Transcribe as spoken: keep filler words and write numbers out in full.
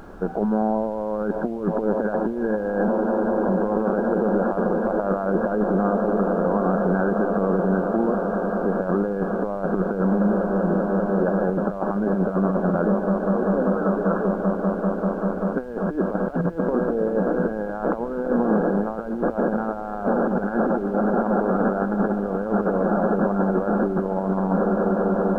de cómo el fútbol puede ser así, de, con todos los respetos, dejar pasar al Cádiz y no a nosotros, pero bueno, al final eso es todo lo que tiene el fútbol, desearles toda la suerte del mundo y a seguir trabajando y centrándonos en la liga. Eh, sí, bastante, porque eh, acabo de ver, bueno, tenía ahora allí hace nada un penalti que yo en el campo realmente ni lo veo, pero se pone en el bar y luego no